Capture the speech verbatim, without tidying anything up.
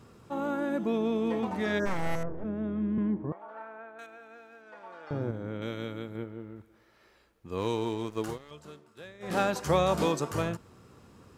Bible Garen prayer. Though the world today has troubles aplenty,